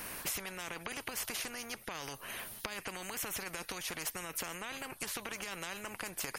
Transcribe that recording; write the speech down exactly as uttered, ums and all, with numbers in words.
Семинары были посвящены Непалу, поэтому мы сосредоточились на национальном и субрегиональном контексте.